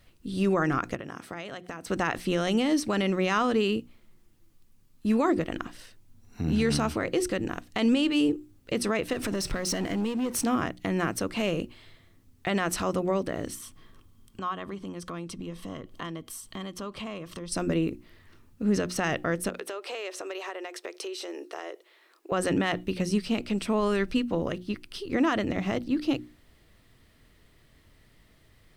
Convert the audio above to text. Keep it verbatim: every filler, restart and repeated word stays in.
you are not good enough, right? Like that's what that feeling is, when in reality, you are good enough. Mm-hmm. Your software is good enough. And maybe it's a right fit for this person and maybe it's not, and that's okay. And that's how the world is. Not everything is going to be a fit, and it's and it's okay if there's somebody who's upset, or it's it's okay if somebody had an expectation that wasn't met, because you can't control other people. Like you you're not in their head. You can't